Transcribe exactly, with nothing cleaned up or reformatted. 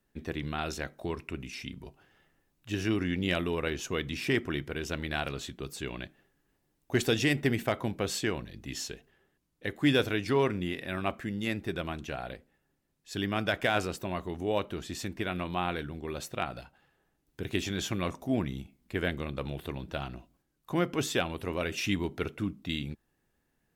rimase a corto di cibo. Gesù riunì allora i suoi discepoli per esaminare la situazione. «Questa gente mi fa compassione», disse. «È qui da tre giorni e non ha più niente da mangiare. Se li manda a casa a stomaco vuoto si sentiranno male lungo la strada, perché ce ne sono alcuni che vengono da molto lontano. Come possiamo trovare cibo per tutti?»